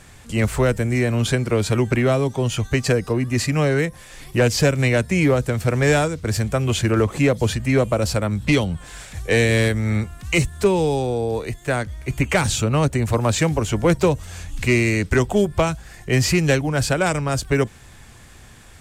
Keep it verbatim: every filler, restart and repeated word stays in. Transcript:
quien fue atendida en un centro de salud privado con sospecha de COVID diecinueve y al ser negativa esta enfermedad, presentando serología positiva para sarampión. Eh, esto, esta, este caso, ¿no? Esta información, por supuesto, que preocupa, enciende algunas alarmas, pero